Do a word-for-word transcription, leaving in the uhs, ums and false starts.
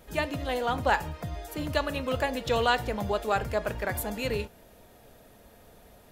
yang dinilai lambat, sehingga menimbulkan gejolak yang membuat warga bergerak sendiri